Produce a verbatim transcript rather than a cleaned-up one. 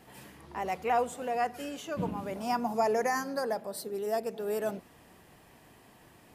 A la cláusula gatillo, como veníamos valorando, la posibilidad que tuvieron